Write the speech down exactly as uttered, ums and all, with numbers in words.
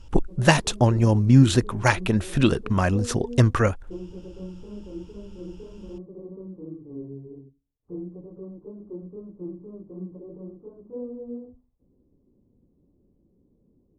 Put that on your music rack and fiddle it, my little emperor.